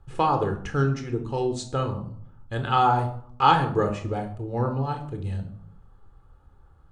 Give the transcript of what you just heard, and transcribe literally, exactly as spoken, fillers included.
Father turned you to cold stone, and I, I have brought you back to warm life again.